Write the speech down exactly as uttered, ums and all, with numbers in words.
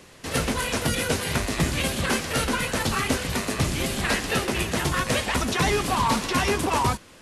加油吧，加油吧！